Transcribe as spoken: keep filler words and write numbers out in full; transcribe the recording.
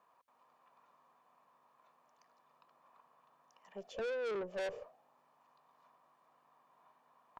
Рычание львов.